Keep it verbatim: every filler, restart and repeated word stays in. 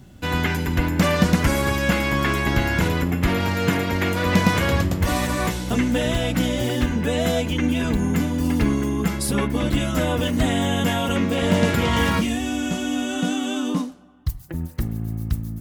I'm begging, begging you, so put your loving hand out, I'm begging you.